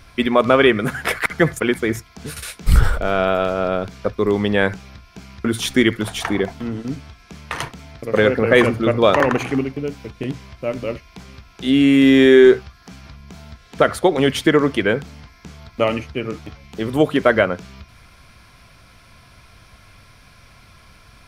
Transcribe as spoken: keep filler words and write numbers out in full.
видимо, одновременно, как полицейский, который у меня плюс четыре, плюс четыре. Проверка на харизму плюс два. Коробочки буду кидать, окей. Так, дальше. И... Так, сколько? У него четыре руки, да? Да, у него четыре руки. И в двух ятагана.